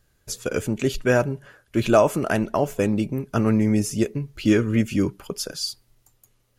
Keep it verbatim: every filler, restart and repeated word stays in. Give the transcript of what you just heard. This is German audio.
veröffentlicht werden, durchlaufen einen aufwendigen, anonymisierten Peer-Review-Prozess.